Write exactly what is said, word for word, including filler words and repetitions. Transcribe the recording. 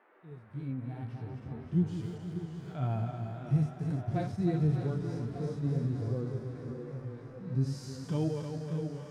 Being an actual producer, uh, his, the complexity of his work, the simplicity of his work, the scope